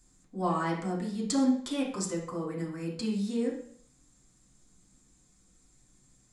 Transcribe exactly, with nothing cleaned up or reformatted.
Why, Bobby, you don't care 'cause they're going away, do you?